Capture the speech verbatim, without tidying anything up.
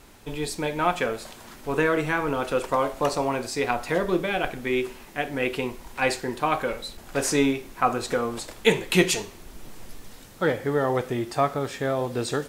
just make nachos. Well, they already have a nachos product, plus I wanted to see how terribly bad I could be at making ice cream tacos. Let's see how this goes in the kitchen. Okay, here we are with the taco shell dessert